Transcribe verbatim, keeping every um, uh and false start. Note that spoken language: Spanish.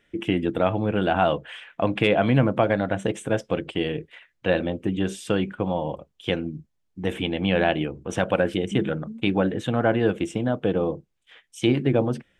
que yo trabajo muy relajado, aunque a mí no me pagan horas extras porque realmente yo soy como quien define mi horario, o sea, por así decirlo, ¿no? Que igual es un horario de oficina, pero sí, digamos